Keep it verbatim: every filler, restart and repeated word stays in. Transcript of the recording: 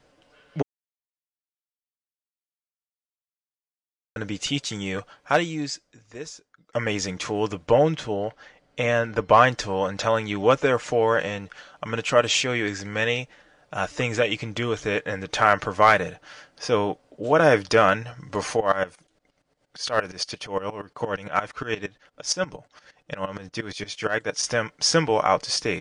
I'm going to be teaching you how to use this amazing tool, the bone tool and the bind tool, and telling you what they're for, and I'm going to try to show you as many uh, things that you can do with it in the time provided. So what I've done before I've started this tutorial recording, I've created a symbol, and what I'm going to do is just drag that stem symbol out to stage.